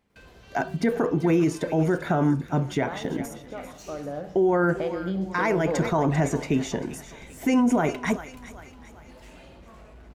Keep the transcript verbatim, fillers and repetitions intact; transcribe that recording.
Uh, different ways to overcome objections, or I like to call them hesitations. Things like, I